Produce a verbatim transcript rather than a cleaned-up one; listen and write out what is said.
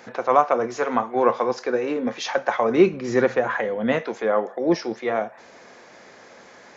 انت طلعت على جزيرة مهجورة خلاص كده، ايه مفيش حد حواليك، جزيرة فيها حيوانات وفيها وحوش وفيها